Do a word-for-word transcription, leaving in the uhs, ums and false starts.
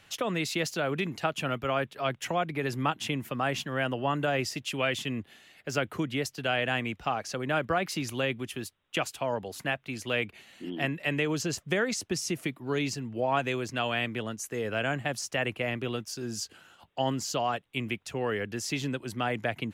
touched on this yesterday. We didn't touch on it, but I, I tried to get as much information around the one-day situation as I could yesterday at Amy Park. So we know breaks his leg, which was just horrible, snapped his leg, mm. and, and there was this very specific reason why there was no ambulance there. They don't have static ambulances on site in Victoria, a decision that was made back in